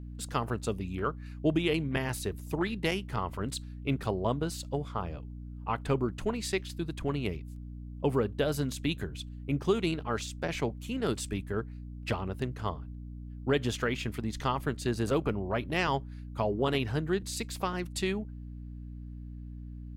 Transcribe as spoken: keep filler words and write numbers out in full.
conference of the year will be a massive three-day conference in Columbus, Ohio, October twenty-sixth through the twenty-eighth. Over a dozen speakers, including our special keynote speaker, Jonathan Cahn. Registration for these conferences is open right now. Call one eight hundred, six five two,